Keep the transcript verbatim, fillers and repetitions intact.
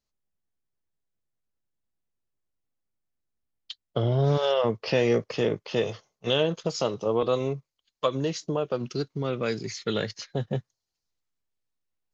Ah, okay, okay, okay. Ja, interessant. Aber dann beim nächsten Mal, beim dritten Mal weiß ich es vielleicht.